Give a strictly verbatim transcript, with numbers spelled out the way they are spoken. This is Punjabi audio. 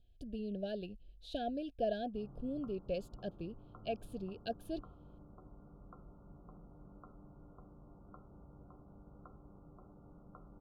ਮੁਫ਼ਤ ਦੇਣ ਵਾਲੇ ਸ਼ਾਮਿਲ ਕਰਾਂ ਦੇ ਖ਼ੂਨ ਦੇ ਟੈਸਟ ਅਤੇ ਐਕਸ-ਰੇ ਅਕਸਰ